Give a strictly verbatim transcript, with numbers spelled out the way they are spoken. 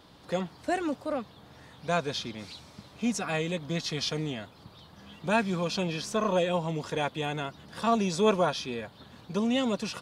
بکەم فەرمو کوڕم دادە شیرین هیچ عایلەک بێ کێشە نییە بابی هۆشەنجر سڕ ڕێ ئەو هەموو خراپیانە خاڵی زۆر باشیەیە دڵنیامە توش